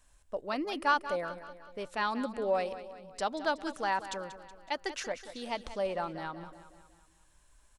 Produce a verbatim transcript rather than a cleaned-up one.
But when they got there, they found the boy doubled up with laughter at the trick he had played on them.